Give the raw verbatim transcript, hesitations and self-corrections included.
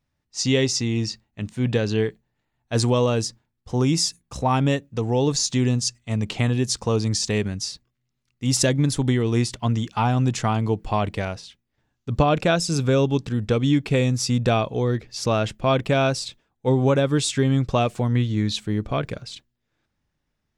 C I Cs, and Food Desert, as well as police, climate, the role of students, and the candidates' closing statements. These segments will be released on the Eye on the Triangle podcast. The podcast is available through W K N C dot org slash podcast or whatever streaming platform you use for your podcast.